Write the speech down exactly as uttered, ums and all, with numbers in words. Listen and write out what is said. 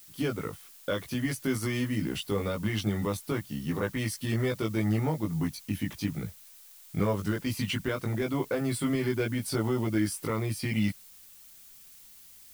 кедров, активисты заявили, что на Ближнем Востоке европейские методы не могут быть эффективны. Но в две тысячи пятом году они сумели добиться вывода из страны Сирии